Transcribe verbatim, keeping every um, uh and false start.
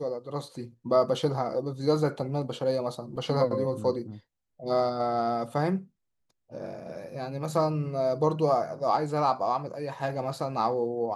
ولا دراستي ب- بشيلها في زي التنمية البشرية مثلا، بشيلها اه. اليوم م- الفاضي. م. آه فاهم. آه يعني مثلا برضو لو عايز ألعب أو أعمل أي حاجة مثلا، أو